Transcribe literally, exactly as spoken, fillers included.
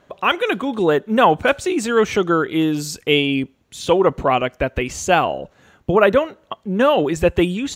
I'm going to Google it. No, Pepsi Zero Sugar is a soda product that they sell. But what I don't know is that they used